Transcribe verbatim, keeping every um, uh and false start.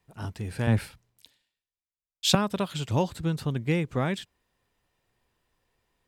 A T vijf. Zaterdag is het hoogtepunt van de Gay Pride.